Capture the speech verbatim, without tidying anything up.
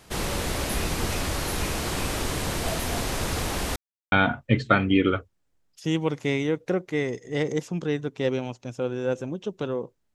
a expandirlo. Sí, porque yo creo que e- es un proyecto que habíamos pensado desde hace mucho, pero